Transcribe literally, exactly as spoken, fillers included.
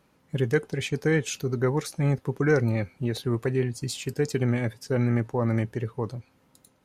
Редактор считает, что договор станет популярнее, если вы поделитесь с читателями официальными планами перехода.